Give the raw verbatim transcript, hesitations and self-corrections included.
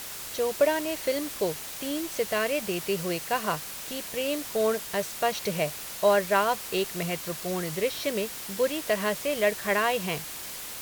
चोपड़ा ने फिल्म को तीन सितारे देते हुए कहा कि प्रेम कोण अस्पष्ट है और राव एक महत्वपूर्ण दृश्य में बुरी तरह से लड़खड़ाए हैं।